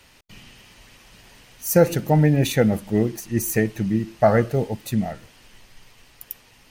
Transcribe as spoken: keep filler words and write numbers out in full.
Such a combination of groups is said to be Pareto optimal.